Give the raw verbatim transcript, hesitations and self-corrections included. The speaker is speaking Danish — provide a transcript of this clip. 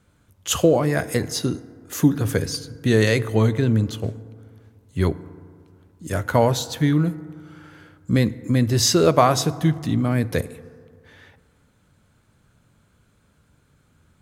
Tror jeg altid fuldt og fast? Bliver jeg ikke rykket i min tro? Jo, jeg kan også tvivle, men, men det sidder bare så dybt i mig i dag.